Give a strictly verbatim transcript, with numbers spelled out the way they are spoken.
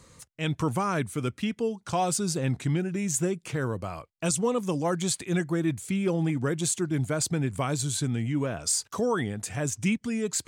and provide for the people, causes, and communities they care about. As one of the largest integrated fee-only registered investment advisors in the U S, Corient has deeply experienced